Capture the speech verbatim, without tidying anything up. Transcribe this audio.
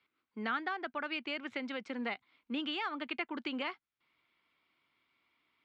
நான் தான் அந்த புடவைய தேர்வு செஞ்சு வச்சிருந்தேன். நீங்க ஏன் அவங்க கிட்ட கொடுத்தீங்க?